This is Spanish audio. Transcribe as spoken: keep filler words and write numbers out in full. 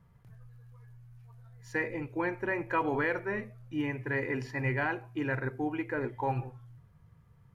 Se encuentra en Cabo Verde y entre el Senegal y la República del Congo.